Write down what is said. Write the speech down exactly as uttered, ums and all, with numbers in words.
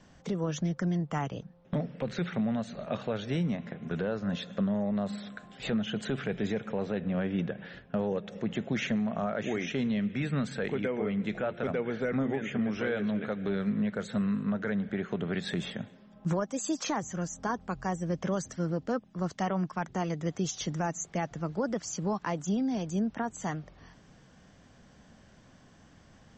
тревожные комментарии. Ну, по цифрам у нас охлаждение, как бы, да, значит, но у нас все наши цифры — это зеркало заднего вида. Вот. По текущим ощущениям Ой, бизнеса и вы, по индикаторам мы, в общем, уже, ну, как бы, мне кажется, на грани перехода в рецессию. Вот и сейчас Росстат показывает рост ВВП во втором квартале две тысячи двадцать пятого года всего один целых одна десятая процента.